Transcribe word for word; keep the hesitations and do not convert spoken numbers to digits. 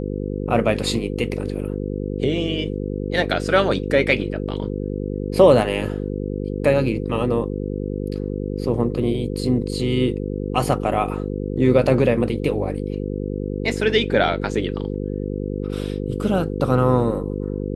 アルバイトしに行ってって感じかな。へえ。え、なんかそれはもう一回限りだったの？そうだね。一回限り。まあ、あの、そう、本当に一日朝から夕方ぐらいまで行って終わり。え、それでいくら稼げたの？いくらだったかな？